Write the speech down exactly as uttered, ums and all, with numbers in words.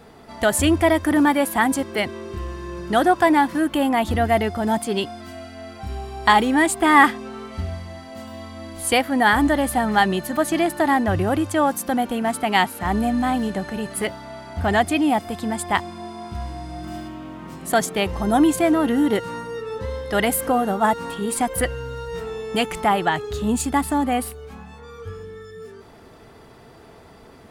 都心から車でさんじゅっぷん、のどかな風景が広がるこの地にありました。シェフのアンドレさんは三つ星レストランの料理長を務めていましたが、さんねんまえに独立、この地にやってきました。そしてこの店のルール、ドレスコードは T シャツ、ネクタイは禁止だそうです。